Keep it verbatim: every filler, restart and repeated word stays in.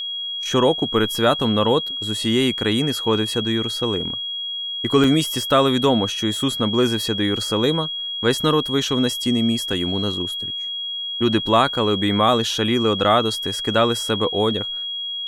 Щороку перед святом народ з усієї країни сходився до Єрусалима. І коли в місті стало відомо, що Ісус наблизився до Єрусалима, весь народ вийшов на стіни міста йому назустріч. Люди плакали, обіймали, шаліли од радости, скидали з себе одяг,